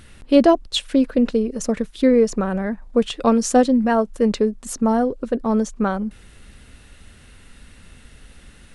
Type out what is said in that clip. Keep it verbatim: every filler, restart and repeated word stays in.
He adopts frequently a sort of furious manner, which on a sudden melts into the smile of an honest man.